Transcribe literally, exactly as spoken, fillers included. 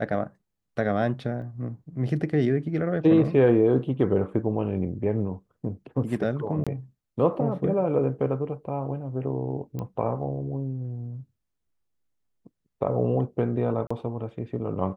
Tacama- Tacamancha. ¿No? Me dijiste que había ido de Iquique la otra vez, pues, Sí, sí, ¿no? había ido a Iquique, pero fui como en el invierno. ¿Y qué Entonces, tal? como que. ¿Cómo, No, cómo estaba fue? piola, la temperatura estaba buena, pero no estaba como muy. Estaba como muy prendida la cosa, por así decirlo. No,